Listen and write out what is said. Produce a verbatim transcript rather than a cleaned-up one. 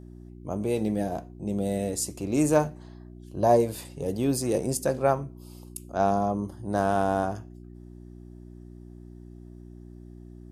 Mwambie nime nimesikiliza live ya juzi ya Instagram um, na